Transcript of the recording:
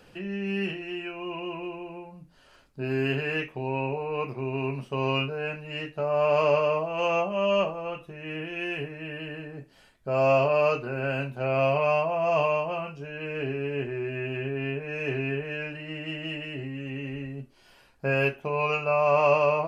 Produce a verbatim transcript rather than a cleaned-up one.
Decorum solemnitate cadent angeli et